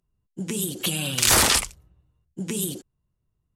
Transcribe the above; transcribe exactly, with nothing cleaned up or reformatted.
B K. B.